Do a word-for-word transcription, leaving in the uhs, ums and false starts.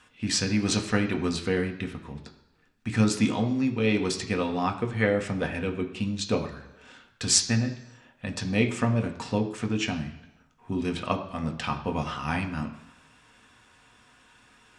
He said he was afraid it was very difficult, because the only way was to get a lock of hair from the head of a king's daughter, to spin it, and to make from it a cloak for the giant, who lived up on the top of a high mountain.